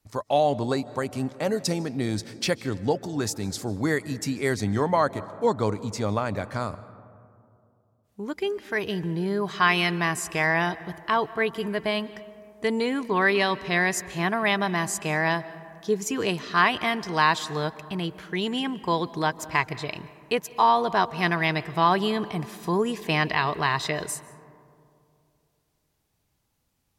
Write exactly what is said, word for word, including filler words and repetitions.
For all the late-breaking entertainment news, check your local listings for where E T airs in your market or go to E T online dot com. Looking for a new high-end mascara without breaking the bank? The new L'Oreal Paris Panorama Mascara gives you a high-end lash look in a premium gold luxe packaging. It's all about panoramic volume and fully fanned-out lashes.